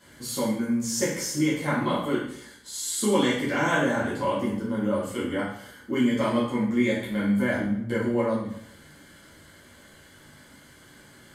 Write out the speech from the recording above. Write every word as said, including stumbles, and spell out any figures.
som en sexlek hemma. För så läckert är det ärligt talat inte med en röd fluga. Och inget annat på en blek med en välbehårad